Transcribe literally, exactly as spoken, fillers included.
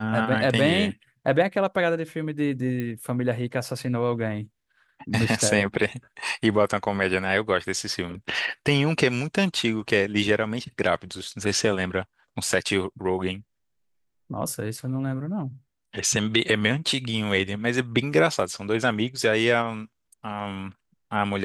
É bem, Ah, é bem, entendi. é bem aquela pegada de filme de, de família rica assassinou alguém. Mistério. Sempre. E botam comédia, né? Eu gosto desse filme. Tem um que é muito antigo, que é Ligeiramente Grávidos. Não sei se você lembra. Com Seth Rogen. Nossa, isso eu não lembro, não. Esse é, bem- é meio antiguinho ele, mas é bem engraçado. São dois amigos e aí a, a, a mulher